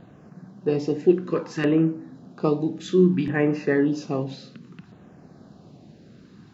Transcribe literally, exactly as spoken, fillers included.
There's a food court selling Kalguksu behind Sherry's house.